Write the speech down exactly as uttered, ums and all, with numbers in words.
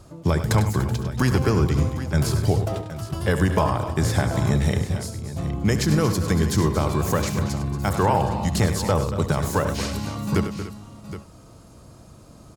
like comfort, breathability, and support. Every bod is happy in Hanes. Nature knows a thing or two about refreshment. After all, you can't spell it without fresh. The